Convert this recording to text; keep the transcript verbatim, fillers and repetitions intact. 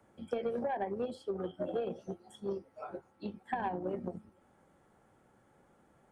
itera indwara nyinshi mu gihe ititaweho